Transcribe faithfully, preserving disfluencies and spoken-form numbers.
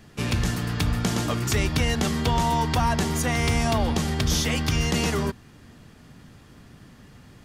of taking the bull by the tail, shaking it around.